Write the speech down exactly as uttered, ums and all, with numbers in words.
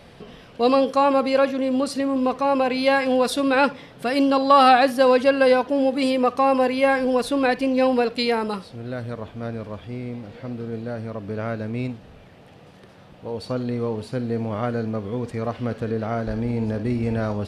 ومن قام برجل مسلم مقام رياء وسمعة فإن الله عز وجل يقوم به مقام رياء وسمعة يوم القيامة. بسم الله الرحمن الرحيم. الحمد لله رب العالمين، وأصلي وأسلم على المبعوث رحمة للعالمين نبينا